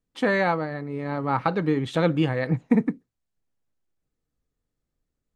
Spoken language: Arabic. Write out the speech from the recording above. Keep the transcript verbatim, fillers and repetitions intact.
شيء يعني ما حد بيشتغل بيها يعني.